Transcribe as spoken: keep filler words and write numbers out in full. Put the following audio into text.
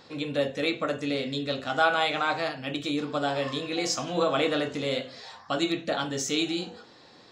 என்கின்ற திரைப்படத்திலே நீங்கள் கதாநாயகனாக நடிக்க இருப்பதாக நீங்களே சமூக வலைதளத்திலே பதிவிட்ட அந்த செய்தி